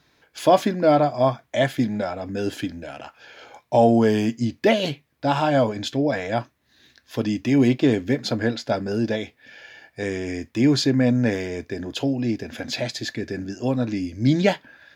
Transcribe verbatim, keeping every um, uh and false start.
For filmnørder og af filmnørder med filmnørder. Og øh, i dag, der har jeg jo en stor ære, fordi det er jo ikke hvem som helst, der er med i dag. Øh, det er jo simpelthen øh, den utrolige, den fantastiske, den vidunderlige Minja,